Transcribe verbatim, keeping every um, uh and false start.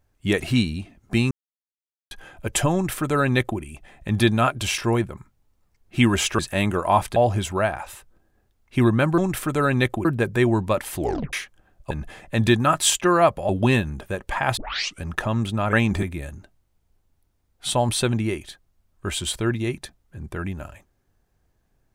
Yet he, being atoned for their iniquity and did not destroy them. He restrained his anger often, all his wrath. He remembered for their iniquity that they were but flesh, and, and did not stir up a wind that passes and comes not rained again. Psalm seventy-eight, verses thirty-eight and thirty-nine.